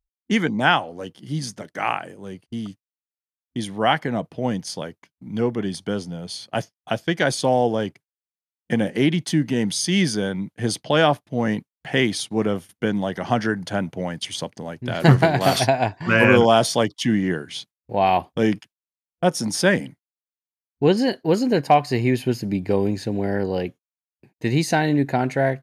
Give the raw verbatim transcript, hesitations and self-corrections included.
even now, like he's the guy. Like he he's racking up points like nobody's business. I I think I saw like in an eighty-two game season, his playoff point pace would have been like one hundred ten points or something like that over the last over the last like two years. Wow, like that's insane. Wasn't wasn't there talks that he was supposed to be going somewhere? Like, did he sign a new contract?